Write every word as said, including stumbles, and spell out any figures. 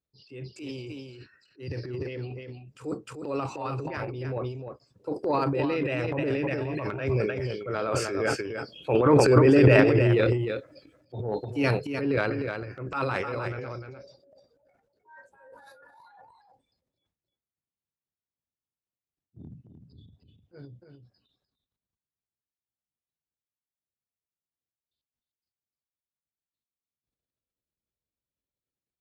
ที เอส จี เอ ดับเบิลยู เอ็ม ชุดตัวละครทุกอย่างมีหมดมีหมดทุกตัวเบลเล่แดงเพราะเบลเล่แดงเมื่อก่อนมันได้เงินได้เงินเวลาเราซื้อผมก็ต้องซื้อเบลเล่แดงเยอะเยอะโอ้โหเกี้ยงเกี้ยงไม่เหลือไม่เหลือเลยน้ำตาไหลเลยตอนนั้น